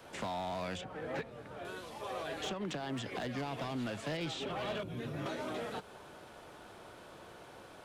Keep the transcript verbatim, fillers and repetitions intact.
For sometimes I drop on my face.